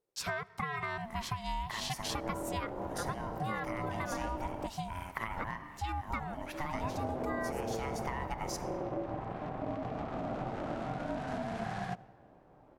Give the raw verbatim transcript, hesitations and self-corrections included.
छात्राणां विषये शिक्षकस्य अवज्ञापूर्णमनोवृत्तिः अत्यन्तं भयजनिका अस्ति।